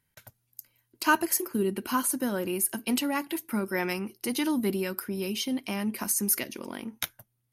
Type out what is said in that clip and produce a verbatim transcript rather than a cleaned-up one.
Topics included the possibilities of interactive programming, digital video creation, and custom scheduling.